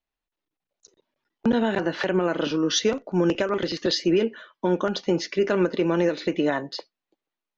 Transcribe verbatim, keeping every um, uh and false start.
Una vegada ferma la resolució, comuniqueu-la al Registre Civil on conste inscrit el matrimoni dels litigants.